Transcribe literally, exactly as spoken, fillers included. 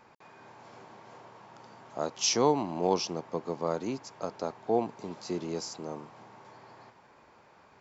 О чем можно поговорить о таком интересном?